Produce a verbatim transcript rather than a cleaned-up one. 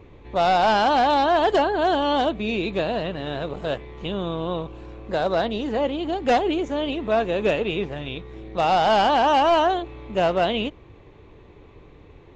పాదాభిగణవత్యం గవని సరి గరి సని పగ గరి సని వా గవని